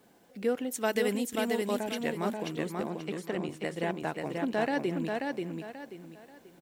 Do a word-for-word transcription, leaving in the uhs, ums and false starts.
Görlitz va devenit primul oraș german condus de un extremist de dreapta confundarea din